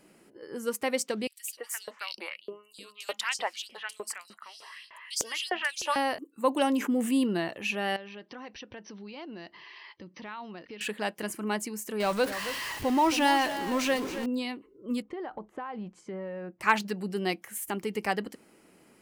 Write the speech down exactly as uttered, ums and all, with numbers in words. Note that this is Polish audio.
zostawiać te obiekty sobie i nie otaczać ich żadną troską. Myślę, że to w ogóle o nich mówimy, że, że trochę przepracowujemy tę traumę pierwszych lat transformacji ustrojowych, pomoże może nie, nie tyle ocalić każdy budynek z tamtej dekady, bo